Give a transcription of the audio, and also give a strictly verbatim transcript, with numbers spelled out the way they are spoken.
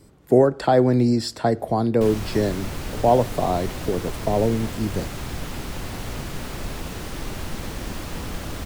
Four Taiwanese taekwondo jin qualified for the following event.